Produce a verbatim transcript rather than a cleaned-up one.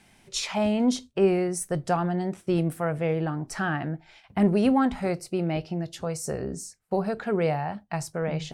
Change is the dominant theme for a very long time, and we want her to be making the choices for her career aspirations.